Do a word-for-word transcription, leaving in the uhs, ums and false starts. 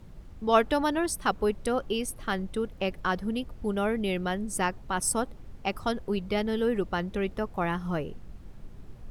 বৰ্তমানৰ স্থাপত্য এই স্থানটোত এক আধুনিক পুনৰ নিৰ্মাণ যাক পাছত এখন উদ্যানলৈ ৰূপান্তৰিত কৰা হয়।